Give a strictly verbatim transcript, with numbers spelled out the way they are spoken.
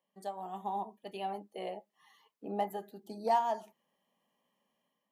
Mangiavano praticamente in mezzo a tutti gli altri.